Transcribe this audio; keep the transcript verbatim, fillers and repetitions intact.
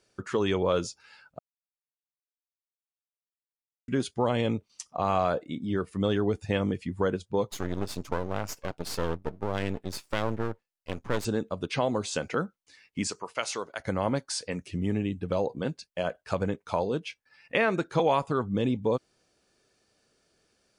Trilia was. Introduce Brian. Uh, you're familiar with him if you've read his books or you listened to our last episode, but Brian is founder and president of the Chalmers Center. He's a professor of economics and community development at Covenant College and the co-author of many books